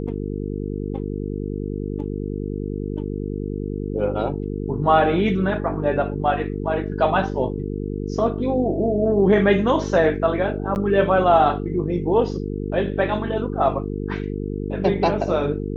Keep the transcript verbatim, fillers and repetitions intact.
Uhum. Os maridos, né? Pra mulher dar pro marido, pro marido ficar mais forte. Só que o, o, o remédio não serve, tá ligado? A mulher vai lá pedir o reembolso, aí ele pega a mulher do cabo. É bem engraçado.